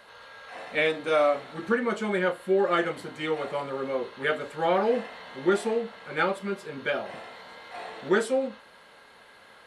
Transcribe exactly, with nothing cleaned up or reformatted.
And uh, we pretty much only have four items to deal with on the remote. We have the throttle, the whistle, announcements, and bell. Whistle,